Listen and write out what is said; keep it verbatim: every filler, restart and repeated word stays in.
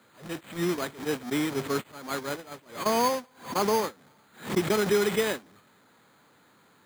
it hits you like it did me the first time I read it. I was like, oh, my Lord, he's going to do it again.